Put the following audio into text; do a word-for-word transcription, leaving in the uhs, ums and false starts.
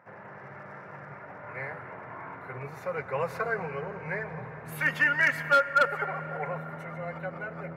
Ne? Kırmızı sarı Galatasaray mı onlar oğlum? Ne? Sekilmiş benden. Orası çocuğu hakem nerede?